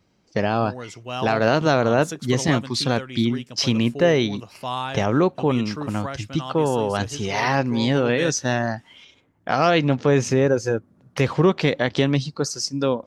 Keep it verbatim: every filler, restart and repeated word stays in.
Esperaba. War as well. La verdad, la Uh, verdad, six ya foot se me eleven, puso la two thirty-three, piel can play the chinita four or y the te five. hablo He'll be a con, true con freshman, obviously, auténtico so his role ansiedad, will grow a miedo, little ¿eh? O bit. sea, ay, no puede ser. O sea, te juro que aquí en México está haciendo